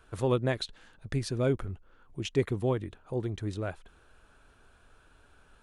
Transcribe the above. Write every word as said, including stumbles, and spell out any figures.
There followed next a piece of open, which Dick avoided, holding to his left.